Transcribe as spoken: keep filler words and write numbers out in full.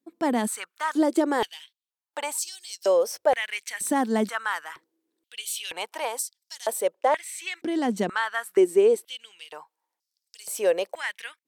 para aceptar la llamada. Presione dos para rechazar la llamada. Presione tres para aceptar siempre las llamadas desde este número. Presione cuatro